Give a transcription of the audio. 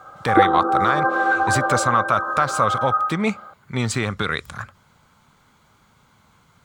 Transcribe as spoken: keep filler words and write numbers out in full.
derivaatta näin. Ja sitten sanotaan, että tässä olisi optimi, niin siihen pyritään.